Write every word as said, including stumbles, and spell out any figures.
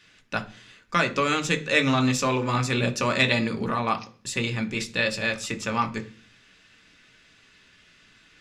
Että kai toi on sitten Englannissa ollut vaan silleen, että se on edennyt uralla siihen pisteeseen, että sitten se vaan py-